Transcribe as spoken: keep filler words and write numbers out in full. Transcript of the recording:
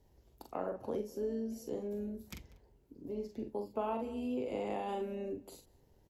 are places in these people's body, and